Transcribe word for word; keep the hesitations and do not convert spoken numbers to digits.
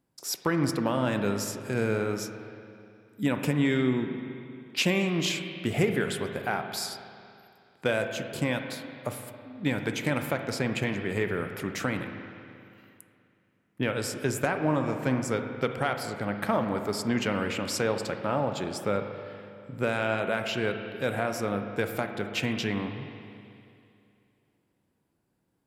springs to mind is, is, you know, can you change behaviors with the apps that you can't, you know, that you can't affect the same change of behavior through training? You know, is, is that one of the things that, that perhaps is going to come with this new generation of sales technologies, that that actually it, it has a, the effect of changing